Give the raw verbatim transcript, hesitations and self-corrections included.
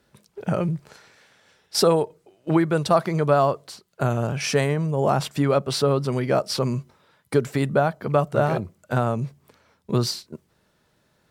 Um, so we've been talking about uh, shame the last few episodes, and we got some good feedback about that. Um, was